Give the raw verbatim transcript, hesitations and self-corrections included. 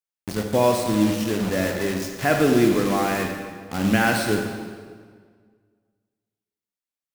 is a false solution that is heavily reliant on massive